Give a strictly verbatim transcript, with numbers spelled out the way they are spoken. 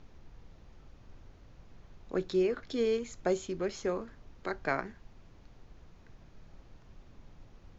окей окей спасибо все пока